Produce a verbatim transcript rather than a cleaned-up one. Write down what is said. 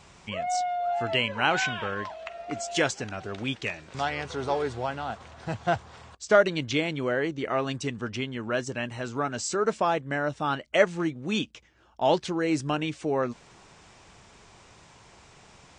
For Dane Rauschenberg, it's just another weekend. My answer is always, why not? Starting in January, the Arlington, Virginia resident has run a certified marathon every week, all to raise money for